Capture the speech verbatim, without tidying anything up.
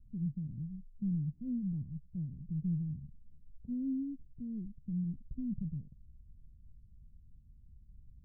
So when I heard that, I started to give out green streaks in that pompadour.